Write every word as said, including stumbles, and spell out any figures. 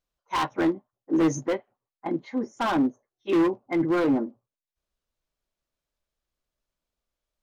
Catherine, Elizabeth, and two sons, Hugh and William.